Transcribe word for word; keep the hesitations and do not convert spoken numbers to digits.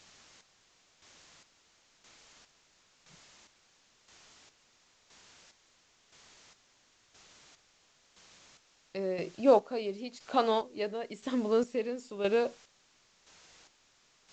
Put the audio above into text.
Ee, yok, hayır, hiç Kano ya da İstanbul'un serin suları